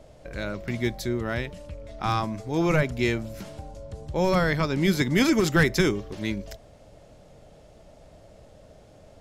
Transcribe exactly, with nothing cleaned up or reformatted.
uh, pretty good too, right? Um, what would I give? Oh, all right, how the music, music was great too. I mean,